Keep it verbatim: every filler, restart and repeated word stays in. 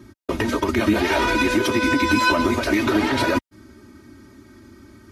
Contento porque había llegado el dieciocho de X D cuando iba saliendo de mi casa ya